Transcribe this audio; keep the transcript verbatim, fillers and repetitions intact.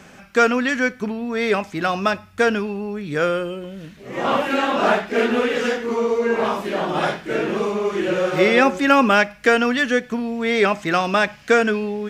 Quenouille, je coule et enfilant ma quenouille. Et enfilant ma quenouille, je coule, enfilant ma quenouille. Et enfilant ma quenouille, je coule et enfilant ma quenouille.